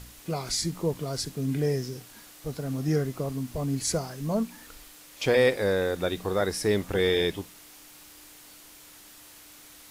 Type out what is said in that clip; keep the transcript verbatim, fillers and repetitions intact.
classico, classico inglese, potremmo dire, ricorda un po' Neil Simon. C'è eh, da ricordare sempre tutto